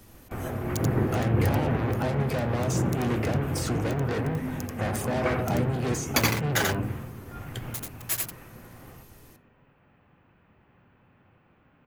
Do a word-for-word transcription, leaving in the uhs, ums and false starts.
Ein Kahn einigermaßen elegant zu wenden, erfordert einiges an Übung.